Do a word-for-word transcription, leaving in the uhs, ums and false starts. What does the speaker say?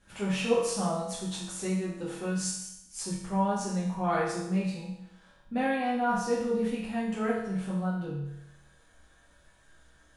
After a short silence which succeeded the first surprise and inquiries of meeting, Marianne asked Edward if he came directly from London.